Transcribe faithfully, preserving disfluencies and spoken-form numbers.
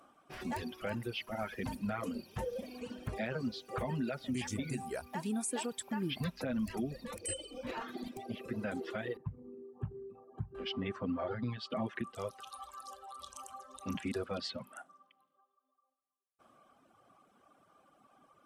Den Fremde sprach er mit Namen. Ernst, komm, lass mich spielen. Vino să joci cu mine. Schnitt seinem Bogen. Ich bin dein Pfeil. Der Schnee von morgen ist aufgetaut und wieder war Sommer.